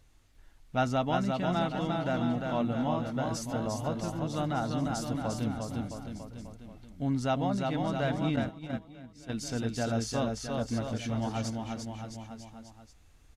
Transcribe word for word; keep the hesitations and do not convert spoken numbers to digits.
و زبانی که مردم در مکالمات و اصطلاحات روزانه از اون استفاده می‌کنن. اون زبانی که ما در این سلسله جلسات خدمت شما هستیم.